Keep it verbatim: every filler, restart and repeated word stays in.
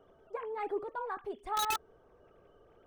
ยังไงคุณก็ต้องรับผิดชอบ